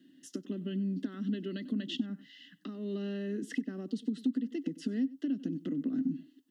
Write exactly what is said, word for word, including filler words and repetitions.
takhle vlní táhne do nekonečna, ale schytává to spoustu kritiky. Co je teda ten problém?